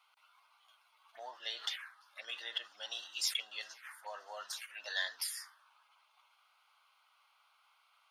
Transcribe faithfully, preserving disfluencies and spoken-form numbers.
More late emigrated many East Indian forwards in the lands.